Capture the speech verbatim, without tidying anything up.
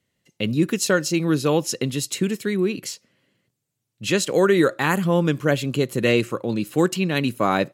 and you could start seeing results in just two to three weeks. Just order your at-home impression kit today for only fourteen ninety-five